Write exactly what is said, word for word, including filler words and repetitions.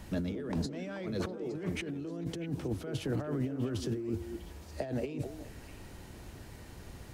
and the hearings. May I call Richard Lewontin, professor at Harvard University, and eighth